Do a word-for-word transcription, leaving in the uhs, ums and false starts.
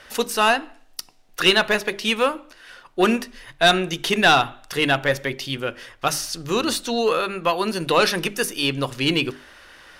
Futsal, Trainerperspektive und ähm, die Kindertrainerperspektive. Was würdest du, ähm, bei uns in Deutschland gibt es eben noch wenige